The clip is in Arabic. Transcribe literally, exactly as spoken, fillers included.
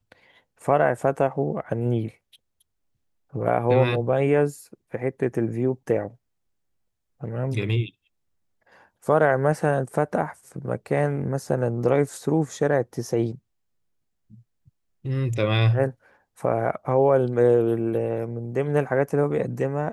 فرع فتحه على النيل، بقى هو تمام. مميز في حتة الفيو بتاعه. تمام. جميل. فرع مثلا فتح في مكان مثلا درايف ثرو في شارع التسعين. امم تمام. حلو. فهو الم- ال- من ضمن الحاجات اللي هو بيقدمها